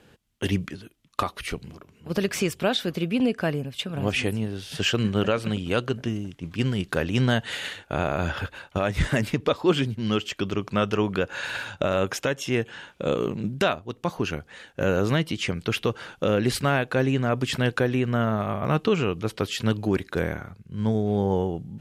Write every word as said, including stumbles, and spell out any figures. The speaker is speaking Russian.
Ряб... Как в чем? Вот Алексей спрашивает, рябина и калина, в чем разница? Вообще они совершенно разные ягоды, рябина и калина, они, они похожи немножечко друг на друга. Кстати, да, вот похожи. Знаете чем? То, что лесная калина, обычная калина, она тоже достаточно горькая, но